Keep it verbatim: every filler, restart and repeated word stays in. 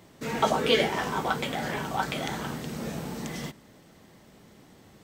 I'll walk it out, I'll walk it out, I'll walk it out.